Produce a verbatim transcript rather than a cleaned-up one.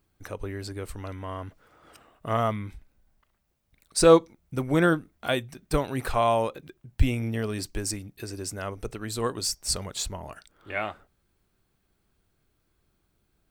a couple years ago for my mom. Um, so the winter, I don't recall being nearly as busy as it is now, but the resort was so much smaller. Yeah.